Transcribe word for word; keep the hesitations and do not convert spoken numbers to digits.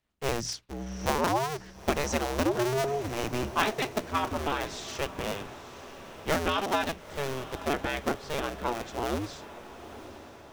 is wrong, but is it a little bit wrong? Maybe. I think the compromise should be, you're not allowed to declare bankruptcy on college loans.